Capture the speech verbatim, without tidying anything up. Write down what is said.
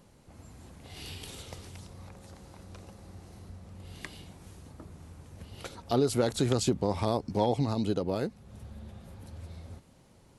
Alles Werkzeug, was Sie brauchen, haben Sie dabei.